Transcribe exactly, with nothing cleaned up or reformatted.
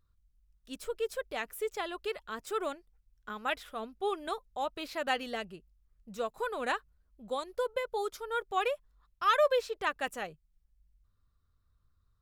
কিছু কিছু ট্যাক্সি চালকের আচরণ আমার সম্পূর্ণ অপেশাদারী লাগে যখন ওরা গন্তব্যে পৌঁছানোর পরে আরও বেশি টাকা চায়।